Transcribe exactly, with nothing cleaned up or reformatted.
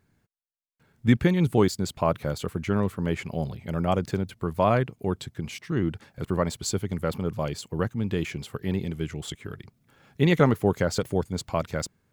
The opinions voiced in this podcast are for general information only and are not intended to provide or to construed as providing specific investment advice or recommendations for any individual security. Any economic forecast set forth in this podcast